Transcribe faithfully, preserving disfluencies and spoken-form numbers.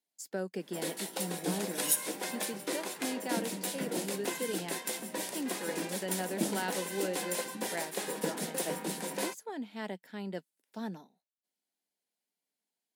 Spoke again, it became lighter, and he could just make out a table he was sitting at, tinkering with another slab of wood with scratches on it, but this one had a kind of funnel.